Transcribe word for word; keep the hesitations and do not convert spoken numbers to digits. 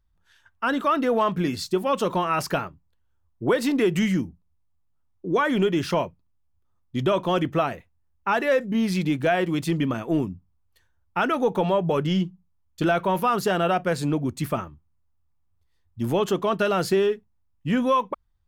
And he come dey one place, the vulture come ask am, wetin dey do you? Why you no dey chop? The dog come reply, I dey busy dey guide wetin be my own. I no go comot body till I confirm say another person no go thief am. The vulture come tell am say, you go